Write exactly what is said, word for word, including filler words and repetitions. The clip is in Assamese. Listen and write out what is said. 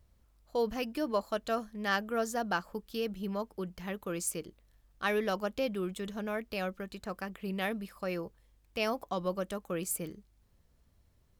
সৌভাগ্যবশতঃ নাগ ৰজা বাসুকীয়ে ভীমক উদ্ধাৰ কৰিছিল আৰু লগতে দুৰ্যোধনৰ তেওঁৰ প্ৰতি থকা ঘৃণাৰ বিষয়েও তেওঁক অৱগত কৰিছিল।